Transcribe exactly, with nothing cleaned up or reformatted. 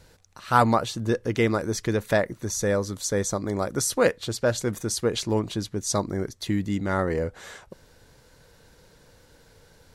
how much a game like this could affect the sales of, say, something like the Switch, especially if the Switch launches with something that's two D Mario.